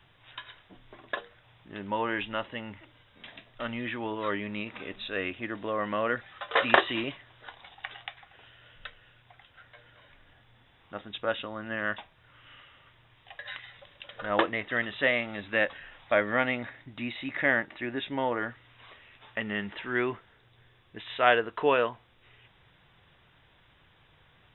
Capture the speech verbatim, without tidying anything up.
The motor is nothing unusual or unique. It's a heater blower motor, D C. Nothing special in there. Now what Nathan is saying is that by running D C current through this motor and then through the side of the coil,